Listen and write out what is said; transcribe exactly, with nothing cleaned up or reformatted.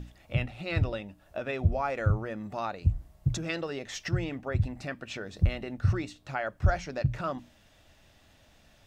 and handling of a wider rim body. To handle the extreme braking temperatures and increased tire pressure that come